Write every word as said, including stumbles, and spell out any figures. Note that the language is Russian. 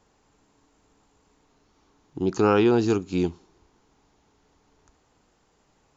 микрорайон озерки